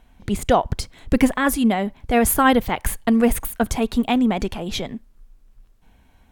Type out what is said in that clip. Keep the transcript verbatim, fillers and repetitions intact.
be stopped, because as you know, there are side effects and risks of taking any medication.